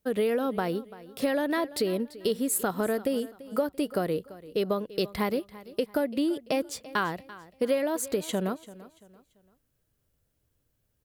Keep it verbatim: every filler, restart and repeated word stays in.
ରେଳବାଇ, ଖେଳନା ଟ୍ରେନ୍ ଏହି ସହର ଦେଇ ଗତି କରେ ଏବଂ ଏଠାରେ ଏକ ଡି ଏଚ୍ ଆର୍ ରେଳ ଷ୍ଟେସନ